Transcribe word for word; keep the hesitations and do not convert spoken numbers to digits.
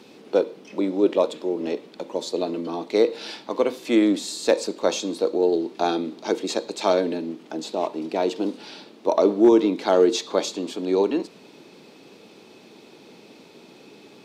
but we would like to broaden it across the London market. I've got a few sets of questions that will um, hopefully set the tone and, and start the engagement, but I would encourage questions from the audience.